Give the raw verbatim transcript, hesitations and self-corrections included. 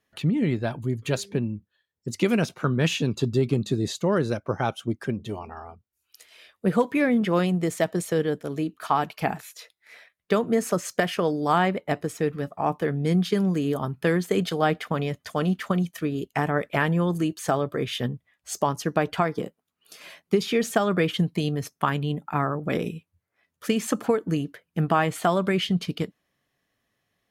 community that we've just been, it's given us permission to dig into these stories that perhaps we couldn't do on our own. We hope you're enjoying this episode of the Leap Podcast. Don't miss a special live episode with author Min-Jin Lee on Thursday, July twentieth, twenty twenty-three at our annual Leap celebration, sponsored by Target. This year's celebration theme is Finding Our Way. Please support Leap and buy a celebration ticket